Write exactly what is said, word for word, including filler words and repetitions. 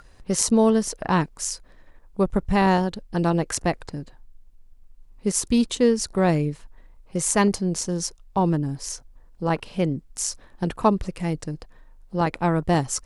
His smallest acts were prepared and unexpected. His speeches grave, his sentences ominous, like hints, and complicated, like arabesque.